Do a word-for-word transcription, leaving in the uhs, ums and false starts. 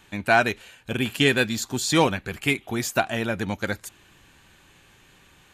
richieda discussione, perché questa è la democrazia.